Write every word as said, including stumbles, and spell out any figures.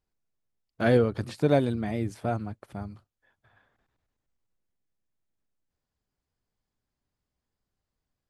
ايوه كانت طلع للمعيز، فاهمك فاهمك.